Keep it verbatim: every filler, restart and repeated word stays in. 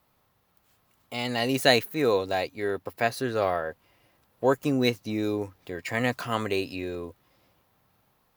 And at least I feel that your professors are working with you, they're trying to accommodate you,